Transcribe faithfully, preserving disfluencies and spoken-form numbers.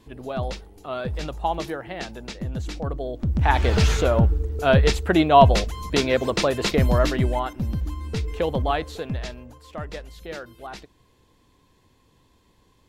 well uh, in the palm of your hand in, in this portable package. So uh, it's pretty novel being able to play this game wherever you want and kill the lights and, and start getting scared. Black